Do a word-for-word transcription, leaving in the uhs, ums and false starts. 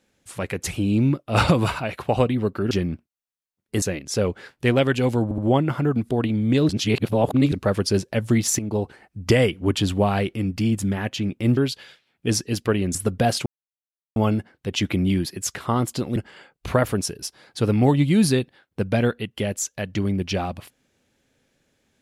like a team of high quality recruiters. Insane. So they leverage over one hundred forty million preferences every single day, which is why Indeed's matching inverse is, is pretty, it's the best one that you can use. It's constantly preferences. So the more you use it, the better it gets at doing the job